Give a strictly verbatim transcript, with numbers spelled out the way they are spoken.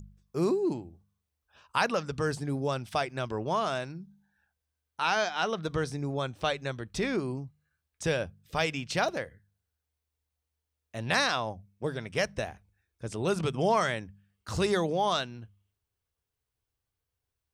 Ooh. I'd love the person who won fight number one. I, I love the person who won fight number two to fight each other. And now we're going to get that because Elizabeth Warren clear one